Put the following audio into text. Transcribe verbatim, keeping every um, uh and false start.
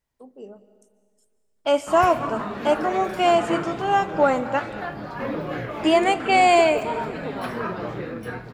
Estúpido. Exacto. Es como que si tú te das cuenta, tiene que